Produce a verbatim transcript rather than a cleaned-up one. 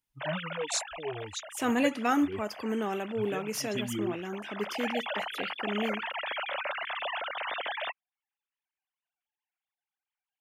Samhället vann på att kommunala bolag i södra Småland har betydligt bättre ekonomi.